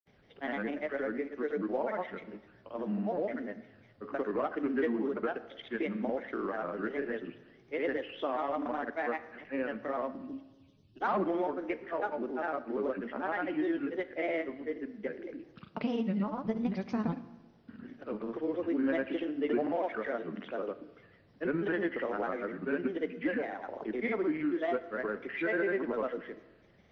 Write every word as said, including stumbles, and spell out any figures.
and an extra revolution of a moment, because what can do with that skin moisturizer it is solemn like that, and um, now we want to get caught without blood, and I use it every day. Okay, no, the next travel. Of course, we mentioned the moisturizer and stuff. Then the neutralizer, then the gel. If you ever use that for a shade lotion,